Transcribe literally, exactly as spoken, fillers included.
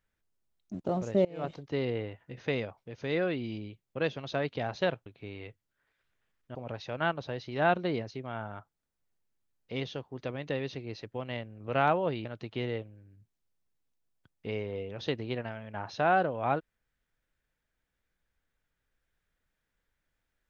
Me Entonces, pareció bastante es feo, es feo y por eso no sabés qué hacer, porque no sé cómo reaccionar, no sabés si darle y encima eso justamente hay veces que se ponen bravos y no te quieren, eh, no sé, te quieren amenazar o algo.